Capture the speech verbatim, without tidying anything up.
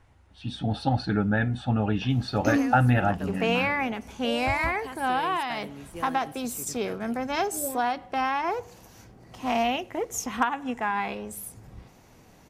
Si son sens est le même, son origine serait amérindienne. Bear and a pear. Good. How about these two? Remember this? Sled bed. Okay, good job, you guys.